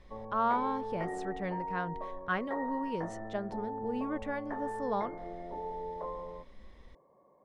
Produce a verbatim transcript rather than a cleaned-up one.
Ah, yes, returned the Count. I know who he is. Gentlemen, will you return to the salon?